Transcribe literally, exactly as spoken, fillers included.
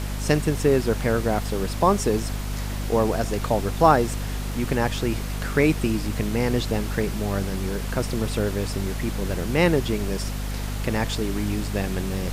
sentences or paragraphs or responses, or as they call replies, you can actually create these, you can manage them, create more, and then your customer service and your people that are managing this can actually reuse them and uh,